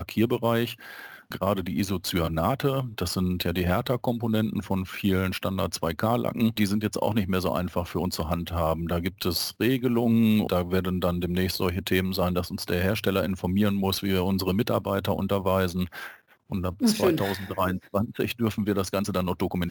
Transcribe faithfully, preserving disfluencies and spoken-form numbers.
Lackierbereich. Gerade die Isocyanate, das sind ja die Härter-Komponenten von vielen Standard zwei K Lacken, die sind jetzt auch nicht mehr so einfach für uns zu handhaben. Da gibt es Regelungen, da werden dann demnächst solche Themen sein, dass uns der Hersteller informieren muss, wie wir unsere Mitarbeiter unterweisen. Und ab zwanzig dreiundzwanzig dürfen wir das Ganze dann noch dokumentieren.